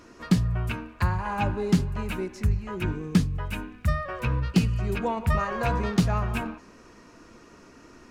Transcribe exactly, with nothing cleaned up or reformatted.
I will give it to you if you want my loving charm.